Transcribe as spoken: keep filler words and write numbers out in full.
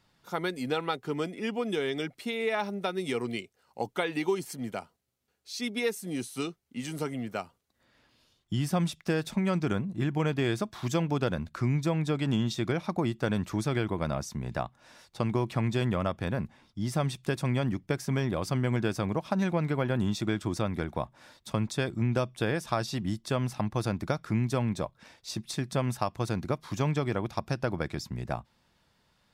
하면 이날만큼은 일본 여행을 피해야 한다는 여론이 엇갈리고 있습니다. 씨비에스 뉴스 이준석입니다. 이십, 삼십 대 청년들은 일본에 대해서 부정보다는 긍정적인 인식을 하고 있다는 조사 결과가 나왔습니다. 전국경제인연합회는 이십, 삼십 대 청년 육백이십육 명을 대상으로 한일 관계 관련 인식을 조사한 결과 전체 응답자의 사십이 점 삼 퍼센트가 긍정적, 십칠 점 사 퍼센트가 부정적이라고 답했다고 밝혔습니다.